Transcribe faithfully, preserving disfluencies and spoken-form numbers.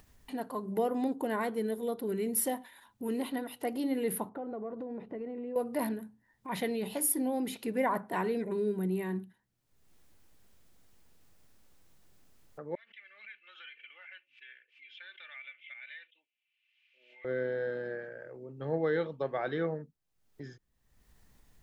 احنا ككبار ممكن عادي نغلط وننسى، وان احنا محتاجين اللي يفكرنا برضه، ومحتاجين اللي يوجهنا عشان يحس ان هو مش كبير على التعليم عموما يعني. طب هو انت من وجهة نظرك الواحد يسيطر على انفعالاته و... وان هو يغضب عليهم